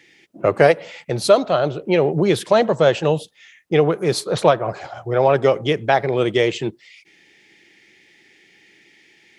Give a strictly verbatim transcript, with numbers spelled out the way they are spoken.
Okay. And sometimes, you know, we as claim professionals, you know, it's, it's like, okay, we don't want to go get back into litigation.